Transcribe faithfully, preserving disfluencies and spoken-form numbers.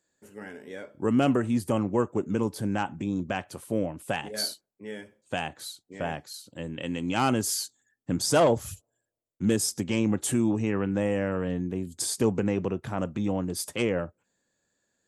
Granted, yep. Remember, he's done work with Middleton not being back to form. Facts. Yeah. yeah. Facts. Yeah. Facts. And and then Giannis himself missed a game or two here and there, and they've still been able to kind of be on this tear.